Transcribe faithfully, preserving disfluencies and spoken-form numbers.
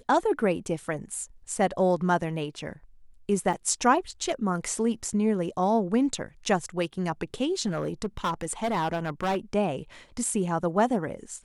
The other great difference, said Old Mother Nature, is that Striped Chipmunk sleeps nearly all winter, just waking up occasionally to pop his head out on a bright day to see how the weather is.